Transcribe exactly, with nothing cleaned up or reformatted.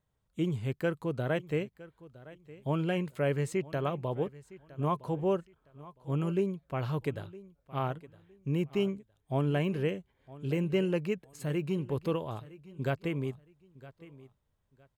ᱤᱧ ᱦᱮᱠᱟᱨ ᱠᱚ ᱫᱟᱨᱟᱭᱛᱮ ᱚᱱᱞᱟᱭᱤᱱ ᱯᱨᱟᱭᱵᱷᱮᱥᱤ ᱴᱟᱞᱟᱣ ᱵᱟᱵᱚᱫ ᱱᱚᱶᱟ ᱠᱷᱚᱵᱚᱨ ᱚᱱᱚᱞᱤᱧ ᱯᱟᱲᱦᱟᱣ ᱠᱮᱫᱟ ᱟᱨ ᱱᱤᱛ ᱤᱧ ᱚᱱᱞᱟᱭᱤᱱ ᱨᱮ ᱞᱮᱱᱫᱮᱱ ᱞᱟᱹᱜᱤᱫ ᱥᱟᱹᱨᱤᱜᱮᱧ ᱵᱚᱛᱚᱨᱚᱜᱼᱟ ᱾ (ᱜᱟᱛᱮ ᱢᱤᱫ)